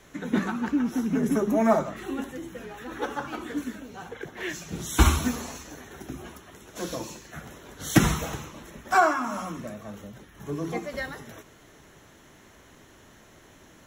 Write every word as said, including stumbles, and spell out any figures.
そこなの。ちょっとあーみたいな感じで。逆じゃない？